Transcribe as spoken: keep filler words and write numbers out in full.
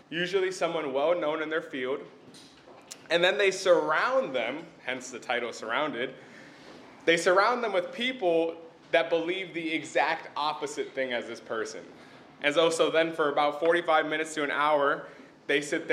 usually someone well known in their field, and then they surround them, hence the title Surrounded, they surround them with people that believe the exact opposite thing as this person. And so, so then for about forty-five minutes to an hour, they sit there